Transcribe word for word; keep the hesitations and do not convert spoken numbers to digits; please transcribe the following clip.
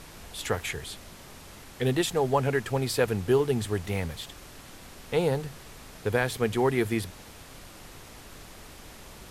structures. An additional one hundred twenty-seven buildings were damaged, and the vast majority of these